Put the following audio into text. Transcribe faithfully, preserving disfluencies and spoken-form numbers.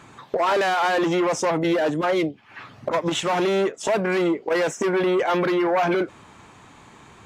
wa ala alihi wa sahbihi ajmain. Rabbi shrah li sadri wa yassir li amri wa ahlul